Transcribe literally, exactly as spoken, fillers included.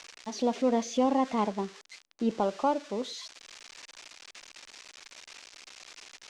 la floració es retarda i pel corpus